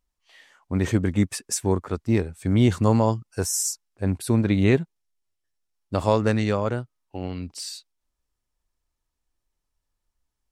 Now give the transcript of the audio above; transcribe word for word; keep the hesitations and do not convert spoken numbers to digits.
Und ich übergebe das Wort gerade dir. Für mich nochmal ein, eine besondere Ehre nach all diesen Jahren. Und